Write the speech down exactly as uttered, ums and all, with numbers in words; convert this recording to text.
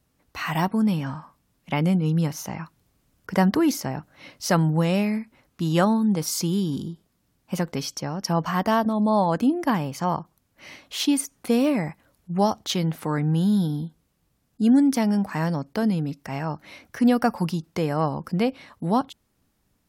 바라보네요 라는 의미였어요. 그 다음 또 있어요. Somewhere beyond the sea. 해석되시죠? 저 바다 너머 어딘가에서 She's there watching for me. 이 문장은 과연 어떤 의미일까요? 그녀가 거기 있대요. 근데 watch,